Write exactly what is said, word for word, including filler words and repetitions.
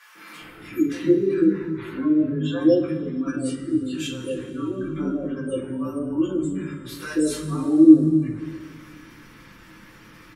стать самому.